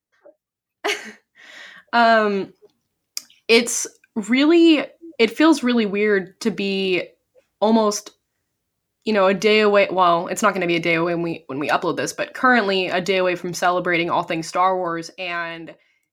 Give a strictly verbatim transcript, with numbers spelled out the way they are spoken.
um, it's really, it feels really weird to be almost, you know, a day away. Well, it's not going to be a day away when we, when we upload this, but currently a day away from celebrating all things Star Wars. And